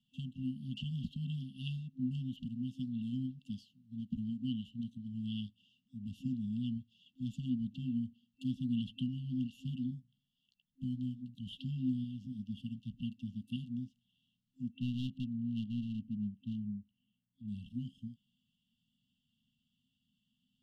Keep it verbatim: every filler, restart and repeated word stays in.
Por ejemplo, aquí en la historia hay menos promesa en León, que es una, bueno, es una comunidad vecina, digamos, es el motivo que es en el estómago del cerdo, tienen costillas y diferentes partes de carnes, y todo con una vela de pimentón rojo.